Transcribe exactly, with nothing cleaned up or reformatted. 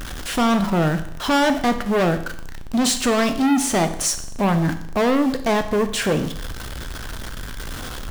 found her hard at work destroying insects on an old apple tree.